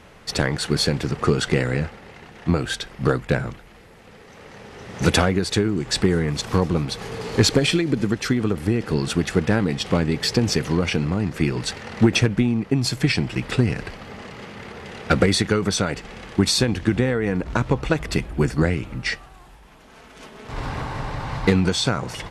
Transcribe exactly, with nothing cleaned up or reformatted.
Tanks were sent to the Kursk area. Most broke down. The Tigers, too, experienced problems, especially with the retrieval of vehicles which were damaged by the extensive Russian minefields, which had been insufficiently cleared. A basic oversight which sent Guderian apoplectic with rage. In the south,